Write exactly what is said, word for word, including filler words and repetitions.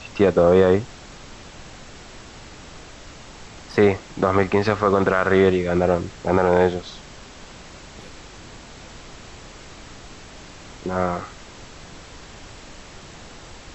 existía todavía ahí. Sí, dos mil quince fue contra River y ganaron, ganaron ellos. No.